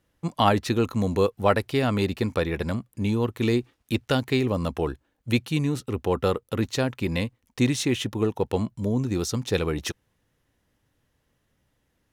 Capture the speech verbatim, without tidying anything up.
ആഴ്ചകൾക്ക് മുമ്പ് വടക്കേ അമേരിക്കൻ പര്യടനം ന്യൂയോർക്കിലെ ഇത്താക്കയിൽ വന്നപ്പോൾ വിക്കിന്യൂസ് റിപ്പോർട്ടർ റിച്ചാർഡ് കിന്നെ തിരുശേഷിപ്പുകൾക്കൊപ്പം മൂന്ന് ദിവസം ചെലവഴിച്ചു.